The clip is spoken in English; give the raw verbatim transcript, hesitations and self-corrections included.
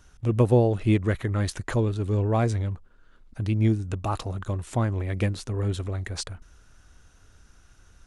But above all, he had recognised the colours of Earl Risingham, and he knew that the battle had gone finally against the Rose of Lancaster.